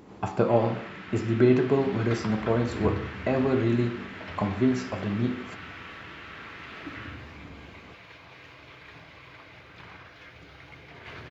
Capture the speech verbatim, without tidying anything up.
After all, it's debatable whether Singaporeans were ever really convinced of the need for